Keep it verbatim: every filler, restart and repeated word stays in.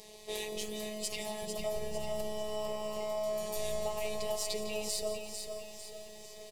Dreams can come, my destiny so